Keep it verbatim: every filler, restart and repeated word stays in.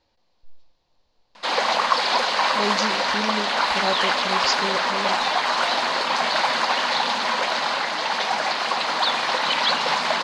Найди фильмы «Пираты Карибского моря».